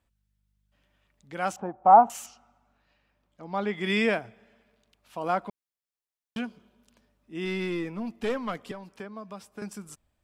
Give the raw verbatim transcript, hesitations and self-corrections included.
Graça e paz. É uma alegria falar com você e num tema que é um tema bastante desafiador.